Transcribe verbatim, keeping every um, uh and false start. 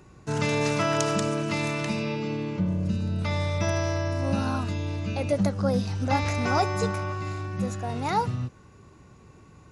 Вау, это такой блокнотик. Ты сказал мяу?